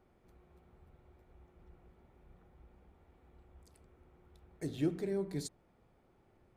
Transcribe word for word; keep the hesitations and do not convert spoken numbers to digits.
Yo creo que